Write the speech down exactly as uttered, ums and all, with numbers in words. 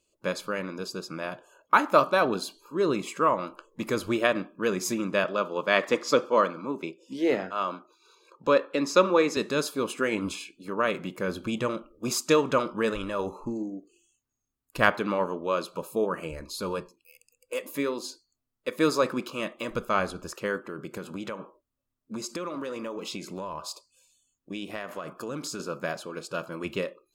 best friend and this, this, and that. I thought that was really strong because we hadn't really seen that level of acting so far in the movie. Yeah. Um, but in some ways it does feel strange, you're right, because we don't, we still don't really know who Captain Marvel was beforehand. So it, it feels, it feels like we can't empathize with this character because we don't, we still don't really know what she's lost. We have like glimpses of that sort of stuff, and we get